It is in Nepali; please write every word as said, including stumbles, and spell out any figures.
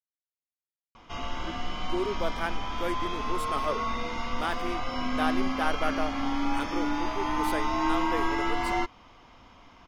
गोरु बथान गइदिनुहोस् न हौ, माथि तालिम टारबाट हाम्रो कुकुर कुसाई आउँदै हुनुहुन्छ।